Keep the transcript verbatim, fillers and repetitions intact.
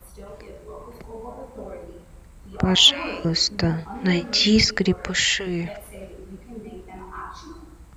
пожалуйста найди скрепыши